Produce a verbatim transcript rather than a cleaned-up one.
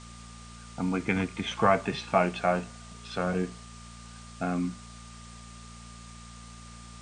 and we're going to describe this photo. So um,